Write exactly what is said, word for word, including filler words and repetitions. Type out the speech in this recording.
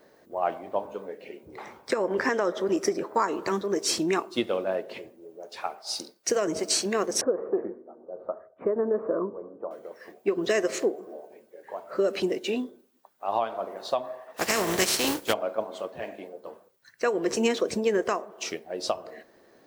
話語當中嘅奇妙，叫我們看到主你自己話語當中的奇妙，知道咧奇妙嘅策士，知道你是奇妙的策士，全能的神，永在的父，和平的君。打開我哋嘅心，打開我們的心，將我哋今日所聽見嘅道，將我們今天所聽見的道存喺心裏，